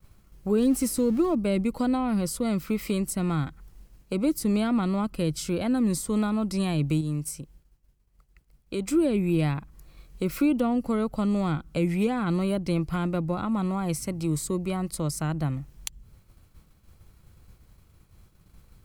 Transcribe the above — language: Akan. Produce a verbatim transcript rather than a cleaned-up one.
We nti so obi o baabi kwana ahweso amfiri fintem a ebetumi ama no aka akire enam nsuo na no den a ebeyi nti eduru awia efiri don kore kono a awia ano ye den pan bebo ama no ayese de oso bi anto osada no